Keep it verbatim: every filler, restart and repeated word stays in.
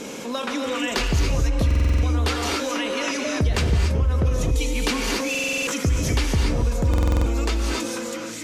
Love you, wanna hate you, wanna keep, wanna love you, wanna hear you, yeah. Wanna lose you, keep you, push you,